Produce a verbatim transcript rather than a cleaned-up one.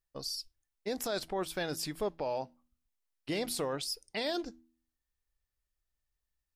Inside Sports Fantasy Football, Game Source, and